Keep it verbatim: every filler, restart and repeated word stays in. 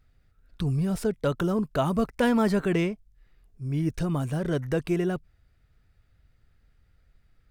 तुम्ही असं टक लावून का बघताय माझ्याकडे? मी इथं माझा रद्द केलेला